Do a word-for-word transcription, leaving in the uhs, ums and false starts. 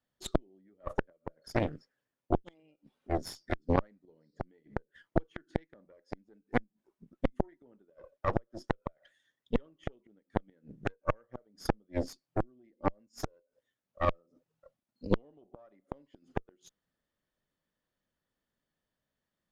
school, you have to have vaccines. Right. Is, is mind-blowing to me. But what's your take on vaccines? And, and before you go into that, I'd like to step back. Young children that come in that are having some of these early onset uh, normal body functions, but there's